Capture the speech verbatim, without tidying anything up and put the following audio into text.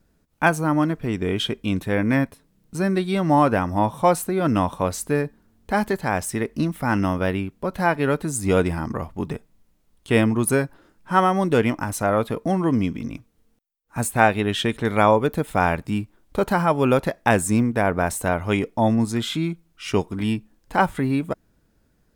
از زمان پیدایش اینترنت زندگی ما آدم‌ها خواسته یا ناخواسته تحت تأثیر این فناوری با تغییرات زیادی همراه بوده که امروزه هممون داریم اثرات اون رو می‌بینیم. از تغییر شکل روابط فردی تا تحولات عظیم در بسترهای آموزشی، شغلی، تفریحی و